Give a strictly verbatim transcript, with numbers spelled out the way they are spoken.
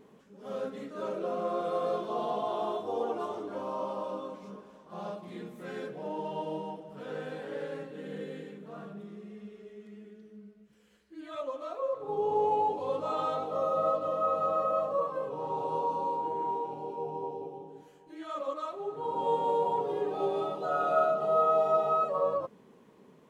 Redites-leur en vos langages à qui il fait bon près des vanilles. Yalala, oh, la, la, la, oh, yalala, oh,